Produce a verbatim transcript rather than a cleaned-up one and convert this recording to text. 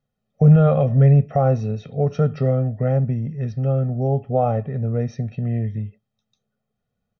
Winner of many prizes, Autodrome Granby is known worldwide in the racing community.